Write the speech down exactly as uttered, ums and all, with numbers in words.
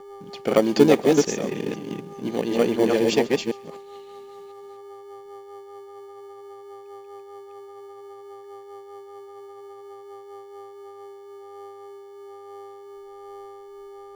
Tu peux pas m'étonner, quoi. Ils vont, ils vont, ils vont vérifier que tu es.